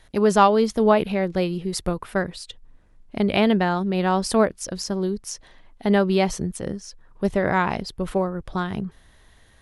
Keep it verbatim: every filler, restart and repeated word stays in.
It was always the white-haired lady who spoke first, and Annabel made all sorts of salutes and obeisances with her eyes before replying.